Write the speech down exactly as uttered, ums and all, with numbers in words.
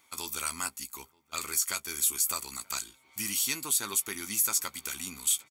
dramático al rescate de su estado natal. Dirigiéndose a los periodistas capitalinos,